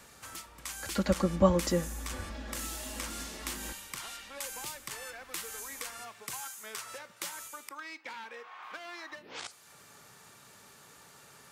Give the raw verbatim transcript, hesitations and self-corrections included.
Кто такой Балди?